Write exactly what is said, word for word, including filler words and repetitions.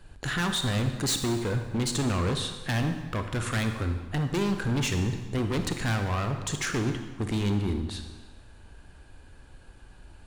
The House named the Speaker, Mister Norris, and Doctor Franklin, and being commissioned, they went to Carlisle to treat with the Indians.